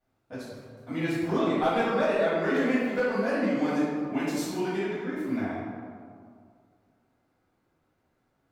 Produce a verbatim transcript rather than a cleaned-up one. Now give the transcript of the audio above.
That's, I mean, it's brilliant. I've never met it. I've raised your hand if you've ever met anyone that went to school to get a degree from that.